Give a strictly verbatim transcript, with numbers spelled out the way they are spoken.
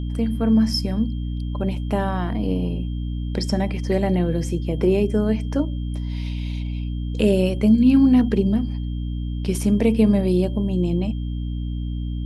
esta información con esta eh, persona que estudia la neuropsiquiatría y todo esto. Eh, tenía una prima que siempre que me veía con mi nene